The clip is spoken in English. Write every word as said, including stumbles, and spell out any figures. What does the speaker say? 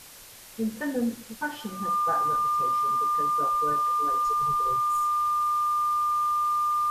In Finland, fashion has that reputation because of work-related injuries.